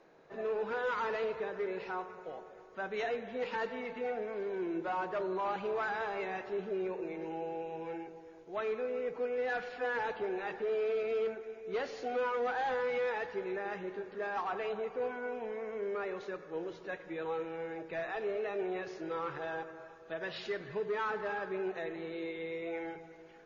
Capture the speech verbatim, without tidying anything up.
نتلوها عليك بالحق فبأي حديث بعد الله وآياته يؤمنون ويل لكل أفاك أثيم يسمع آيات الله تتلى عليه ثم يصر مستكبرا كأن لم يسمعها فبشره بعذاب أليم.